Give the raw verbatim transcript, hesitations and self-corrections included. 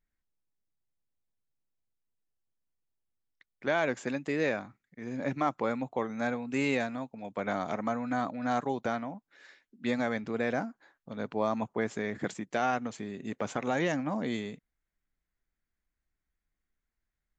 Claro, excelente idea. Es es más, podemos coordinar un día, ¿no? Como para armar una, una ruta, ¿no? Bien aventurera, donde podamos, pues, ejercitarnos y, y pasarla bien, ¿no? Y